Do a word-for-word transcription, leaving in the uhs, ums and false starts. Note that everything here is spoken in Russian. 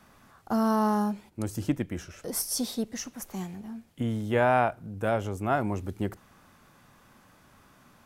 А... Но стихи ты пишешь? Стихи пишу постоянно, да. И я даже знаю, может быть, некоторые...